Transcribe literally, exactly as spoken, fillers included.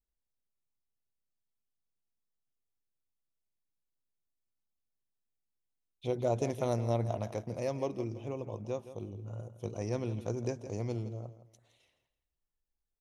شجعتني فعلا ان انا ارجع. انا كانت من الايام برضو الحلوه اللي بقضيها في ال... في الايام اللي فاتت ديت، ايام ال...